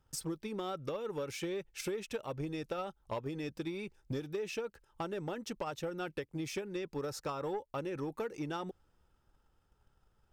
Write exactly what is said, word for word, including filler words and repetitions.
સ્મૃતિમાં દર વર્ષે શ્રેષ્ઠ અભિનેતા, અભિનેત્રી, નિર્દેશક અને મંચ પાછળના ટેકનિશિયનને પુરસ્કારો અને રોકડ ઇનામો